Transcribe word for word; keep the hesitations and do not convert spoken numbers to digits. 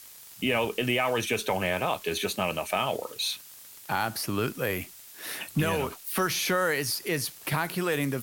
you know, the hours just don't add up. There's just not enough hours. Absolutely. No, yeah. For sure. It's, it's calculating the